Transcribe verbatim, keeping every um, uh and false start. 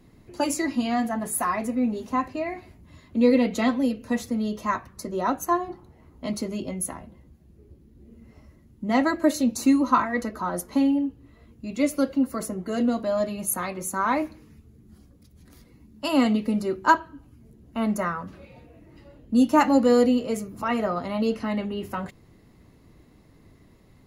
Place your hands on the sides of your kneecap here, and you're going to gently push the kneecap to the outside and to the inside. Never pushing too hard to cause pain. You're just looking for some good mobility side to side. And you can do up and down. Kneecap mobility is vital in any kind of knee function.